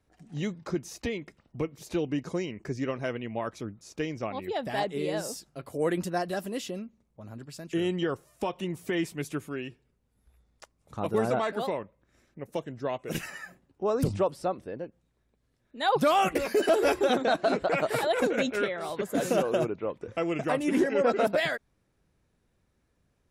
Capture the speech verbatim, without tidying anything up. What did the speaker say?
you could stink but still be clean because you don't have any marks or stains on well, you. If you have that bad B O. Is, according to that definition, one hundred percent true. In your fucking face, Mister Free. Oh, where's the microphone? Well, I'm gonna fucking drop it. Well, at least drop something. Don't... No. Don't! I like how we care all of a sudden. I would have dropped it. I would have dropped it. I need to hear more about this bear.